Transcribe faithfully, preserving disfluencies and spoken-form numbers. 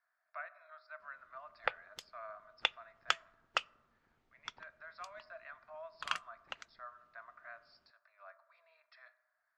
Biden was never in the military. That's um, it's a funny thing. We need to. There's always that impulse on like the conservative Democrats to be like, we need to